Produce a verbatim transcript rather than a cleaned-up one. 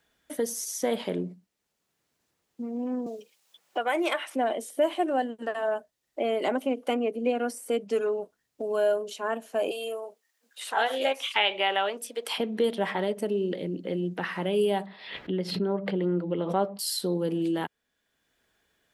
في الساحل. مم. طب أنهي أحلى، الساحل ولا آه، الأماكن التانية دي اللي هي راس سدر و- ومش عارفة ايه ومش عارفة اقول لك ايه؟ حاجة، لو انتي بتحبي الرحلات ال- ال- البحرية، السنوركلينج والغطس وال